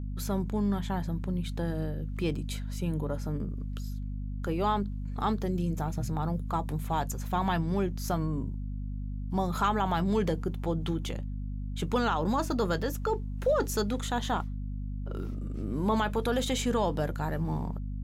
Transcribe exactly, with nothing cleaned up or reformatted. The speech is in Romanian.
să-mi pun așa, să-mi pun niște piedici singură, să că eu am, am tendința asta să mă arunc cu capul în față, să fac mai mult, să mă înham la mai mult decât pot duce. Și până la urmă să dovedesc că pot să duc și așa. Mă mai potolește și Robert, care mă